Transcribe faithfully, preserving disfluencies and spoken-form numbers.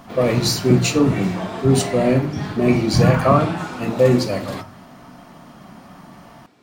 by his three children, Bruce Graham, Maggie Zackheim and Ben Zackheim.